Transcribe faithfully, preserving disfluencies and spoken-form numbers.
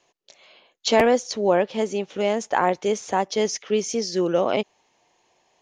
Cherest's work has influenced artists such as Chrissie Zullo and